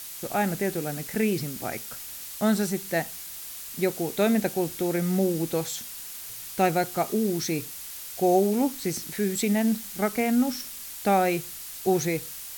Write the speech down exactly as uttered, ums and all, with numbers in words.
Se on aina tietynlainen kriisin paikka. On se sitten joku toimintakulttuurin muutos tai vaikka uusi koulu, siis fyysinen rakennus tai uusi